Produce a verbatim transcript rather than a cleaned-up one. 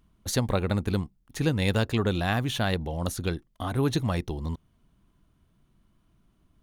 മോശം പ്രകടനത്തിലും ചില നേതാക്കളുടെ ലാവിഷ് ആയ ബോണസുകൾ അരോചകമായി തോന്നുന്നു.